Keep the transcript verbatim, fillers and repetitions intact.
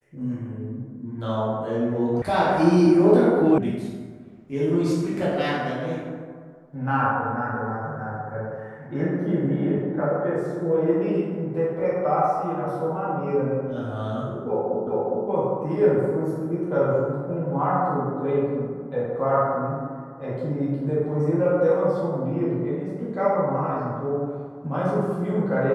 Uhum. Não, ele volta. Cara, e outra coisa, ele não explica nada, né? Nada, nada, nada, nada, cara. Ele queria que cada pessoa ele interpretasse a sua maneira, né? Aham. O, ro- o, ro- o roteiro foi escrito, cara, junto com o Arthur Clarke, é, Clarke, né? É que, que depois ele até lançou um livro que ele explicava mais um pouco. Mas o filme, cara,